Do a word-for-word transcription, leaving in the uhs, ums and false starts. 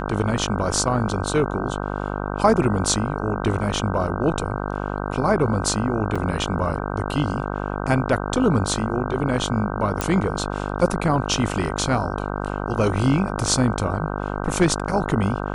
divination by signs and circles, hydromancy or divination by water, kleidomancy or divination by the key, and dactylomancy or divination by the fingers, that the Count chiefly excelled, although he, at the same time, professed alchemy